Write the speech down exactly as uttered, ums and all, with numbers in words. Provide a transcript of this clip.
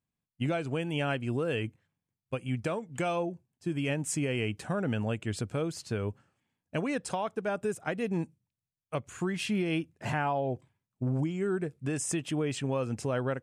You guys win the Ivy League, but you don't go to the N C double A tournament like you're supposed to. And we had talked about this. I didn't appreciate how weird this situation was until I read a